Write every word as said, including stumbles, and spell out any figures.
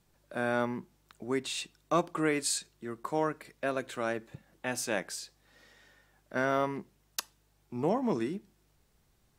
um, which upgrades your Korg Electribe S X. Um, normally